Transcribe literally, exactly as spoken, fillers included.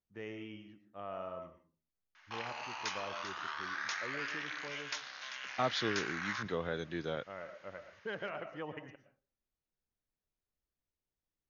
they um they have to survive basically. Are you okay with spoilers? Absolutely, you can go ahead and do that. All right, all right. I feel like